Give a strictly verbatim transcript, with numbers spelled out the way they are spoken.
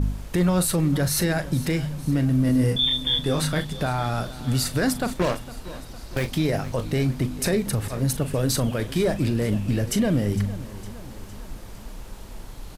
Det er noget, som jeg ser i det, men, men det er også rigtigt, at hvis venstrefløj regerer, og det er en diktator fra venstrefløjen, som regerer i, i Latinamerika,